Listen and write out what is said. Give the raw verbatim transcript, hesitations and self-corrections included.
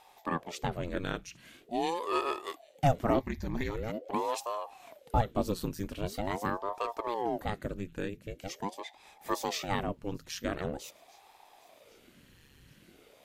Pronto, eles estavam enganados. E uh, eu próprio também, olha, olha, para os assuntos internacionais, eu também nunca acreditei que, que as coisas fossem chegar ao ponto que chegaram. Mas